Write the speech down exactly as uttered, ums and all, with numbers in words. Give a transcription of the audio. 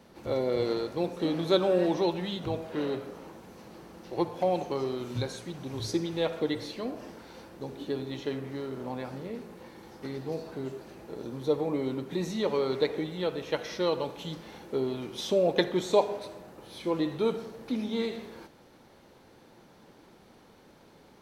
Euh, donc nous allons aujourd'hui donc euh, reprendre euh, la suite de nos séminaires collections, donc qui avait déjà eu lieu l'an dernier, et donc euh, nous avons le, le plaisir euh, d'accueillir des chercheurs donc, qui euh, sont en quelque sorte sur les deux piliers